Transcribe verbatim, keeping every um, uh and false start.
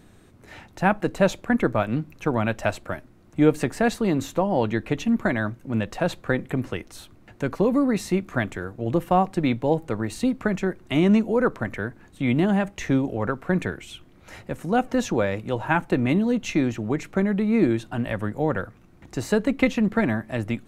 Tap the Test Printer button to run a test print. You have successfully installed your kitchen printer when the test print completes. The Clover Receipt Printer will default to be both the receipt printer and the order printer, so you now have two order printers. If left this way, you'll have to manually choose which printer to use on every order. To set the kitchen printer as the